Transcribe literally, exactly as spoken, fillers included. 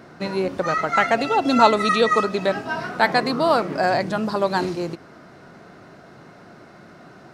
এই একটা ব্যাপার, টাকা দিব আপনি ভালো ভিডিও করে দিবেন, টাকা দিব একজন ভালো গান গেয়ে দিবেন।